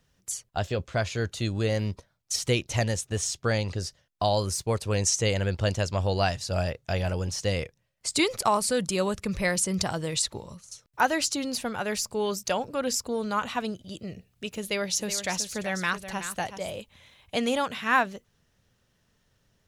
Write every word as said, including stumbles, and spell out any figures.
I feel pressure to win state tennis this spring because all the sports are winning state, and I've been playing tennis my whole life, so I, I got to win state. Students also deal with comparison to other schools. Other students from other schools don't go to school not having eaten because they were so, they stressed, were so stressed for their math for their test math that test. day. And they don't have